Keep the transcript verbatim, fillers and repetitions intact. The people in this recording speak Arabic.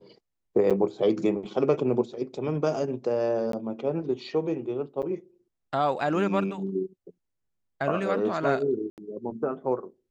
في بورسعيد جميل، خلي بالك ان بورسعيد كمان بقى انت مكان للشوبينج غير طبيعي. اه، وقالوا لي برضو في قالوا لي برضو آه، اسمها على ايه، المنطقة الحرة.